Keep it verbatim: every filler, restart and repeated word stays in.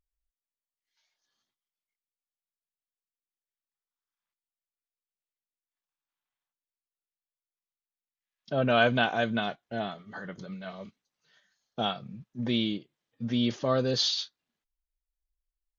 Oh no, I've not I've not um heard of them, no. Um the the farthest